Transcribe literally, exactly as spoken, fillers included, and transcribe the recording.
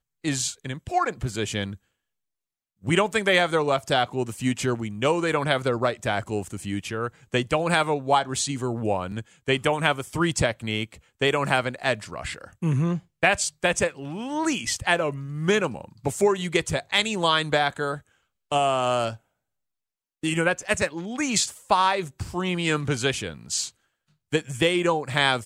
is an important position. We don't think they have their left tackle of the future. We know they don't have their right tackle of the future. They don't have a wide receiver one. They don't have a three technique. They don't have an edge rusher. Mm-hmm. That's that's at least at a minimum before you get to any linebacker. Uh, you know that's that's at least five premium positions that they don't have